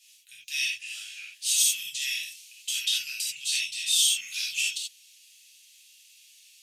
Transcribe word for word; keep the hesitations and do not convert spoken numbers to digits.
그때 스스로 이제 천장 같은 곳에 이제 수술을 가두셨지.